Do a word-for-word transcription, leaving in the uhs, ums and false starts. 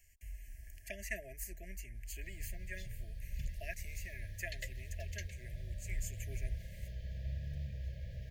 张献文，字公瑾，直隶松江府华亭县人，匠籍，明朝政治人物、进士出身。